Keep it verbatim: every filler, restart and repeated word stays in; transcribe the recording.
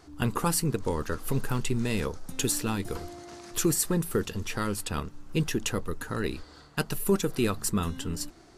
and crossing the border from County Mayo to Sligo, through Swinford and Charlestown into Tubbercurry. At the foot of the Ox Mountains,